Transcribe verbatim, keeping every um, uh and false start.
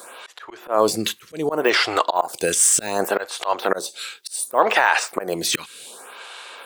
two thousand twenty-one edition of the SANS Internet Storm Center's Stormcast. My name is Joe.